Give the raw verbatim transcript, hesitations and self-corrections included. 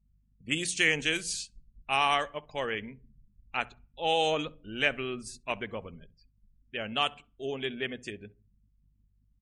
These changes are occurring at all levels of the government. They are not only limited